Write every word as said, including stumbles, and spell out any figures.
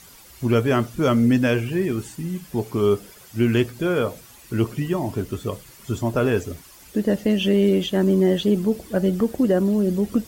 vous l'avez un peu aménagé aussi pour que le lecteur, le client en quelque sorte, se sente à l'aise. Tout à fait, j'ai, j'ai aménagé beaucoup, avec beaucoup d'amour et beaucoup de